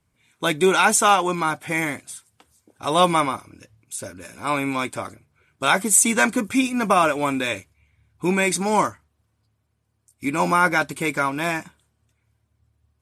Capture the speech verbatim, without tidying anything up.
Like, dude, I saw it with my parents. I love my mom and stepdad. I don't even like talking. But I could see them competing about it one day. Who makes more? You know Ma got the cake on that.